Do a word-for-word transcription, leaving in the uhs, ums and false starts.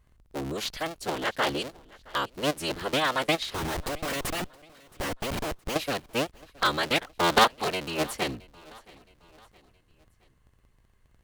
অনুষ্ঠান চলাকালীন আপনি যেভাবে আমাদের সাহায্য করেছেন তাতে সত্যি সত্যি আমাদের অবাক করে দিয়েছেন।